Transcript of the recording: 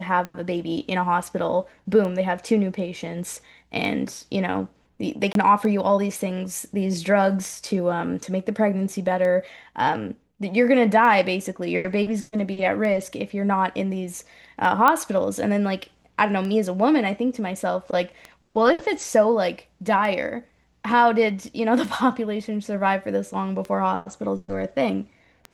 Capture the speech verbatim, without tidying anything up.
have a baby in a hospital, boom, they have two new patients, and you know the- they can offer you all these things, these drugs to um to make the pregnancy better. Um, that you're gonna die basically. Your baby's gonna be at risk if you're not in these uh, hospitals. And then like I don't know, me as a woman, I think to myself like, well, if it's so like dire, how did you know the population survive for this long before hospitals were a thing?